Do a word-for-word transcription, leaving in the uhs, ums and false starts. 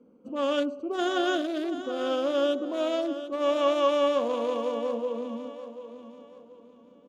My strength and my song.